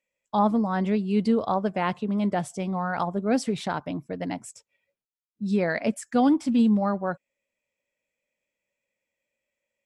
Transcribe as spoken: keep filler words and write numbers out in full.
all the laundry, you do all the vacuuming and dusting or all the grocery shopping for the next year. It's going to be more work.